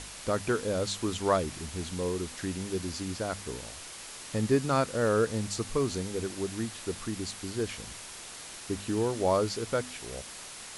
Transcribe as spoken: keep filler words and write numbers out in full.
Doctor S was right in his mode of treating the disease after all, and did not err in supposing that it would reach the predisposition. The cure was effectual.